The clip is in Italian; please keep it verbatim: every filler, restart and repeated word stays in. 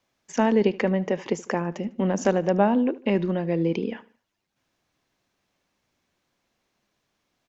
Sale riccamente affrescate, una sala da ballo ed una galleria.